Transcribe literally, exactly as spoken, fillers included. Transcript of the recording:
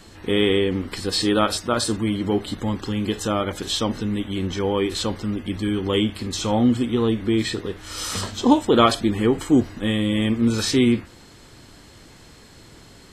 because um, I say that's that's the way you will keep on playing guitar, if it's something that you enjoy, it's something that you do like, and songs that you like basically. So hopefully that's been helpful. Um, and as I say,